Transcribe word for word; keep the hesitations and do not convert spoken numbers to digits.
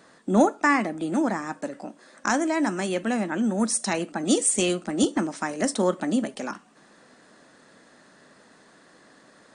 Note pad அப்படின்னு ஒரு app இருக்கும். அதில் நம்ம எவ்வளோ வேணாலும் நோட்ஸ் டைப் பண்ணி சேவ் பண்ணி நம்ம ஃபைலை ஸ்டோர் பண்ணி வைக்கலாம்.